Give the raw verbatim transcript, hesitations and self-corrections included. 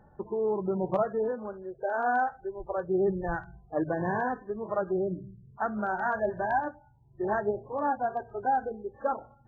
الذكور بمفردهم والنساء بمفردهن، البنات بمفردهن. أما هذا الباب بهذه الصورة فقد باب للشر